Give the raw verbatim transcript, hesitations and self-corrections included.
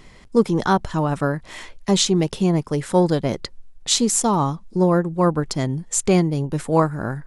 Looking up, however, as she mechanically folded it, she saw Lord Warburton standing before her.